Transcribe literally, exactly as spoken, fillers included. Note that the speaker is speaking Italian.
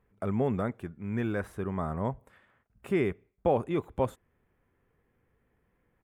al mondo, anche nell'essere umano, che po- io posso